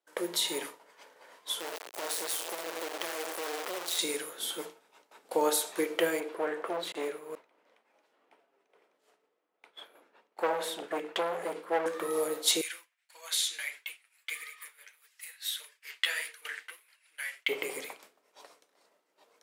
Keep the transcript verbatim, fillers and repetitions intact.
to zero. So cos square beta equal to zero. So cos beta equal to zero. So cos beta equal to zero. Cos ninety degree के value होती है. So beta equal to ninety degree.